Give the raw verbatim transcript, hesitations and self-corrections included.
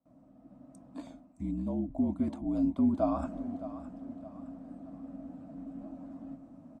連路過嘅途人都打